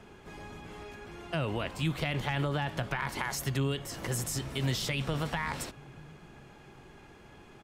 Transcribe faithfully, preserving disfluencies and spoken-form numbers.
Oh, what? You can't handle that? The bat has to do it because it's in the shape of a bat?